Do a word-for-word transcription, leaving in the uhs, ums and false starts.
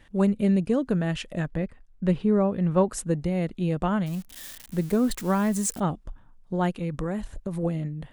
When in the Gilgamesh epic, the hero invokes the dead Eabani, the ghost rises up like a breath of wind.